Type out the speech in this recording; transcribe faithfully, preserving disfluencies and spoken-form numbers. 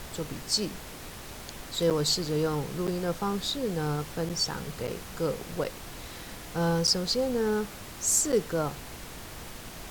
做笔记，所以我试着用录音的方式呢分享给各位。呃，首先呢，四个